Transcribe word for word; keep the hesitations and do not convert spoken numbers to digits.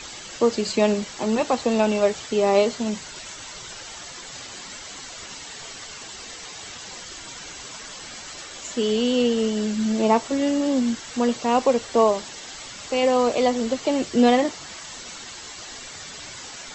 posición. A mí me pasó en la universidad eso. Sí, era full molestada por todo. Pero el asunto es que no era